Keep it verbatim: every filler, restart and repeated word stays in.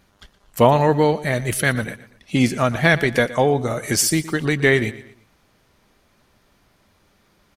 Vulnerable and effeminate, he's unhappy that Olga is secretly dating.